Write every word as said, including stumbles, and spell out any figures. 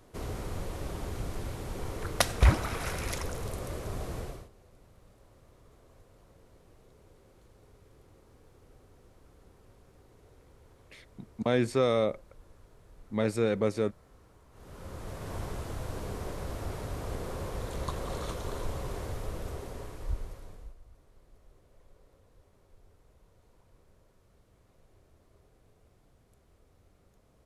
Mas, a mas é baseado.